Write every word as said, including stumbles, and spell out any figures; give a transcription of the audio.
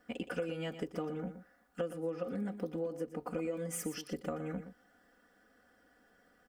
i krojenia tytoniu, rozłożony na podłodze pokrojony susz tytoniu.